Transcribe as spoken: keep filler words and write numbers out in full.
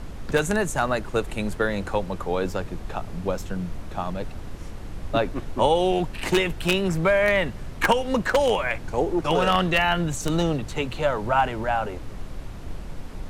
Doesn't it sound like Cliff Kingsbury and Colt McCoy is like a co- Western comic? Like, oh, Cliff Kingsbury and Colt McCoy Colt going Cliff. on down to the saloon to take care of Roddy Rowdy.